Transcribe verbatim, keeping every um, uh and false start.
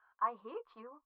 I hate you.